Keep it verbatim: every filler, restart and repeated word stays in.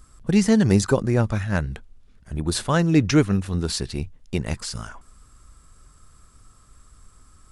But his enemies got the upper hand, and he was finally driven from the city in exile.